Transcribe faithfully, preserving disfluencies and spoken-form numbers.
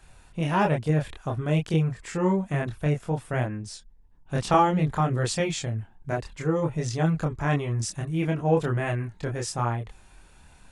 He had a gift of making true and faithful friends, a charm in conversation that drew his young companions and even older men to his side.